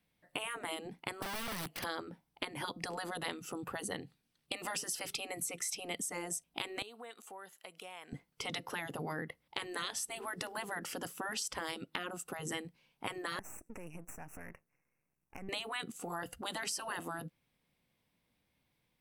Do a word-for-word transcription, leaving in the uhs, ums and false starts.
Ammon and Lehi come and help deliver them from prison. In verses fifteen and sixteen it says, "And they went forth again to declare the word, and thus they were delivered for the first time out of prison, and thus they had suffered. And they went forth whithersoever